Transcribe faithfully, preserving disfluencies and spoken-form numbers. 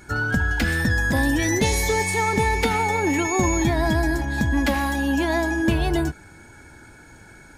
但愿你所求的都如愿，但愿你能。